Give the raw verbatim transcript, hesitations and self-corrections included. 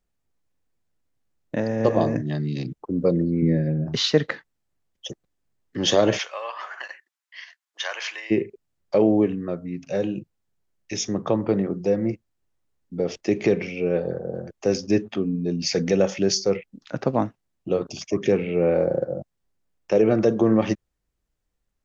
طبعا آه، يعني كومباني. الشركة. مش عارف اه مش عارف ليه اول ما بيتقال اسم كومباني قدامي بفتكر آه، تسديدته اللي سجلها في ليستر. آه، طبعا. لو تفتكر آه، تقريبا ده الجون الوحيد